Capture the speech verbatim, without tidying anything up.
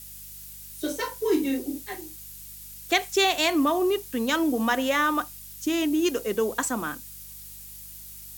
So sappoyde um ari. Chrétien en mawnittu ñalngu Mariama ceeniiɗo e dow asaman.